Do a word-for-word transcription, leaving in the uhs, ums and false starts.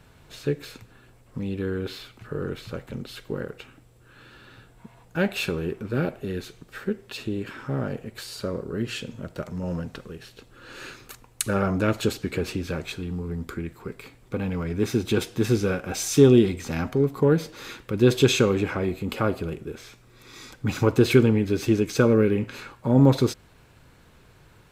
six meters per second squared. Actually, that is pretty high acceleration at that moment, at least. Um, that's just because he's actually moving pretty quick. But anyway, this is just this is a, a silly example, of course, but this just shows you how you can calculate this. I mean, what this really means is he's accelerating almost as